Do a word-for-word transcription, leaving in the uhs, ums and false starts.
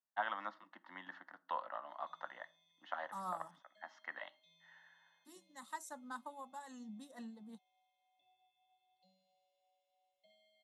أغلب الناس ممكن تميل لفكرة طائر أنا أكتر يعني، مش عارف الصراحة، آه. بس أنا حاسس كده يعني. في حسب ما هو بقى البيئة اللي بي